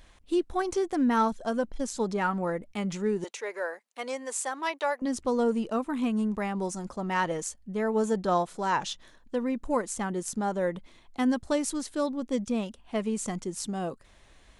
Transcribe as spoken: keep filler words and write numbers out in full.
He pointed the mouth of the pistol downward and drew the trigger, and in the semi-darkness below the overhanging brambles and clematis, there was a dull flash. The report sounded smothered, and the place was filled with the dank, heavy-scented smoke.